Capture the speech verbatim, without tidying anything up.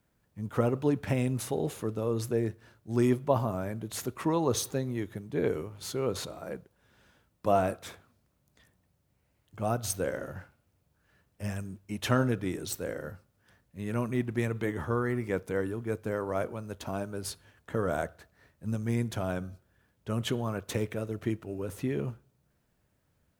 incredibly painful for those they leave behind. It's the cruelest thing you can do, suicide. But God's there, and eternity is there. And you don't need to be in a big hurry to get there. You'll get there right when the time is correct. In the meantime, don't you want to take other people with you?